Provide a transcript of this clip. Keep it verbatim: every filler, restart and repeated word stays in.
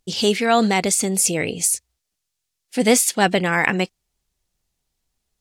Behavioral Medicine series. For this webinar, I'm